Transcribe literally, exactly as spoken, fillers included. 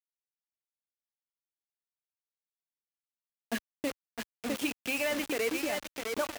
¿Qué, qué gran diferencia? No,